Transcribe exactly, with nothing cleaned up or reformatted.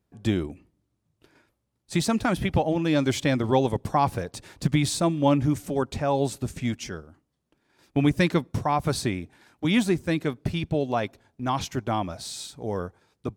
do. See, sometimes people only understand the role of a prophet to be someone who foretells the future. When we think of prophecy, we usually think of people like Nostradamus or the